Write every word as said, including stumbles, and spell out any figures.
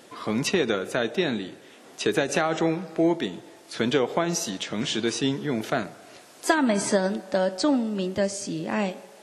恒切的在店里，且在家中剥饼，存着欢喜诚实的心用饭，赞美神得众民的喜爱。